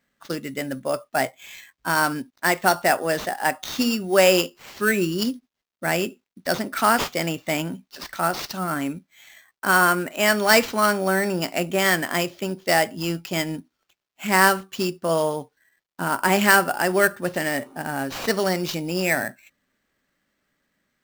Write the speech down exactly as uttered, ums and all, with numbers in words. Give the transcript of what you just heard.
included in the book, but um, I thought that was a key way, free, right? It doesn't cost anything, just costs time. Um, and lifelong learning, again, I think that you can have people, uh, I have, I worked with an, a, a civil engineer